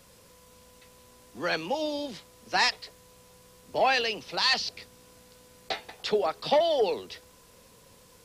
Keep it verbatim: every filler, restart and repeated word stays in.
Remove that boiling flask to a cold